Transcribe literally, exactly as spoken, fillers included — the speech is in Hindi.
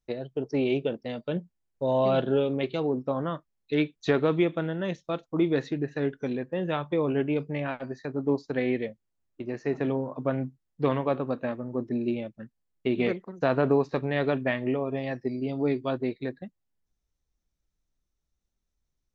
यार फिर तो यही करते हैं अपन। और मैं क्या बोलता हूँ ना, एक जगह भी अपन है ना इस बार थोड़ी वैसी डिसाइड कर लेते हैं जहाँ पे ऑलरेडी अपने आधे से ज्यादा दोस्त रह ही रहे हैं। कि जैसे चलो अपन दोनों का तो पता है अपन को दिल्ली है अपन, ठीक है। बिल्कुल। ज्यादा दोस्त अपने अगर बैंगलोर है या दिल्ली है वो एक बार देख लेते हैं।